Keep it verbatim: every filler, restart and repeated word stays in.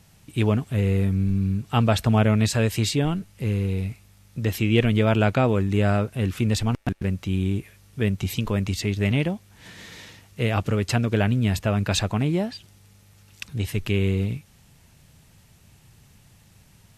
Y bueno, eh, ambas tomaron esa decisión, eh, decidieron llevarla a cabo el día, el fin de semana, el veinte, veinticinco veintiséis de enero, eh, aprovechando que la niña estaba en casa con ellas. Dice que